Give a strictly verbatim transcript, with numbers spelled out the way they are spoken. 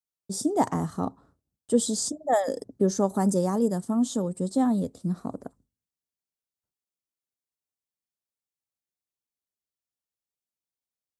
新的爱好，就是新的，比如说缓解压力的方式，我觉得这样也挺好的。